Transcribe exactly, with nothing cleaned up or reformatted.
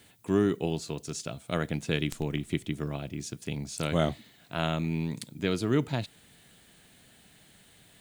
grew all sorts of stuff. I reckon thirty, forty, fifty varieties of things. So wow. um, there was a real passion.